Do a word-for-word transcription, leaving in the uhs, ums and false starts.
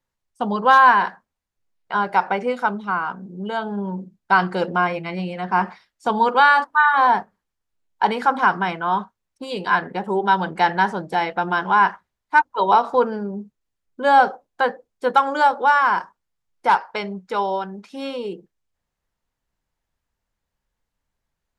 สมมุติว่าเอ่อกลับไปที่คำถามเรื่องการเกิดมาอย่างนั้นอย่างนี้นะคะสมมุติว่าถ้าอันนี้คำถามใหม่เนาะที่หญิงอ่านกระทู้มาเหมือนกันน่าสนใจประมาณว่าถ้าเกิดว่าคุณเลือกแต่จะต้องเลือกว่าจะเป็นโจรที่